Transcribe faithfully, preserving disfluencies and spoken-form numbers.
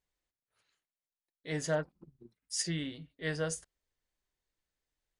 Esa, sí, esas,